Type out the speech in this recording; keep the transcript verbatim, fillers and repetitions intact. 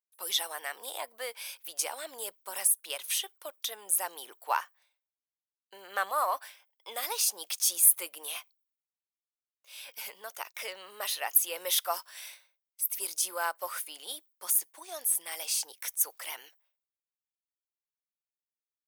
Spojrzała na mnie, jakby widziała mnie po raz pierwszy, po czym zamilkła. Mamo, naleśnik ci stygnie. No tak, masz rację, myszko, stwierdziła po chwili, posypując naleśnik cukrem.